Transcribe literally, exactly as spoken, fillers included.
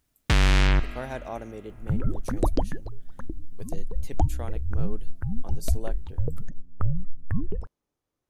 The car had automated manual transmission with a Tiptronic mode on the selector.